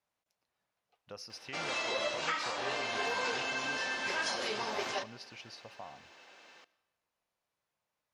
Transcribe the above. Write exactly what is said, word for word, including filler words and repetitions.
Das System der Protokolle zur Einbindung des Endterminus ist ein anachronistisches Verfahren.